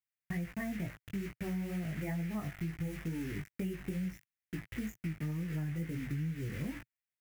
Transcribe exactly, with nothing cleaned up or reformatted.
I find that people, there are a lot of people who say things to please people rather than being real.